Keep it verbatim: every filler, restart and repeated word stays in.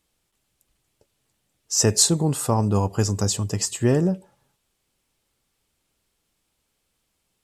Cette seconde forme de représentation textuelle